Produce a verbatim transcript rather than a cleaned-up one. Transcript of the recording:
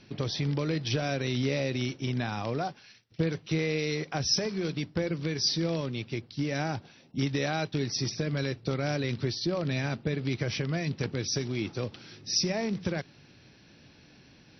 simboleggiare ieri in aula, perché a seguito di perversioni che chi ha ideato il sistema elettorale in questione ha pervicacemente perseguito, si entra